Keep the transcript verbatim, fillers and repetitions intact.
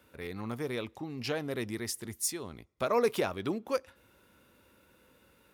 e non avere alcun genere di restrizioni. Parole chiave dunque: